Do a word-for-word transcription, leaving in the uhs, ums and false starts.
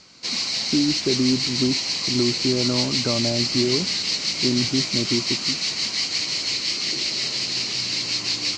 He studied with Luciano Donaggio in his native city.